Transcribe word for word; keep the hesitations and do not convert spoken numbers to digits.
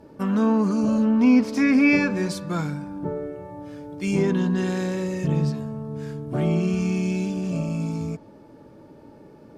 I don't know who needs to hear this, but the internet isn't real.